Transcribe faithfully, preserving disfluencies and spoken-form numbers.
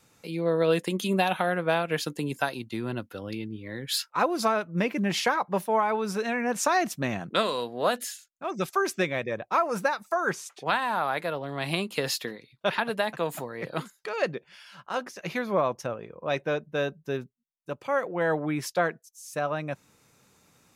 you were really thinking that hard about, or something you thought you'd do in a billion years? I was uh, making a shop before I was the internet science man. Oh, what? That was the first thing I did. I was that first. Wow, I got to learn my Hank history. How did that go for you? Good. I'll, here's what I'll tell you. Like the the the the part where we start selling a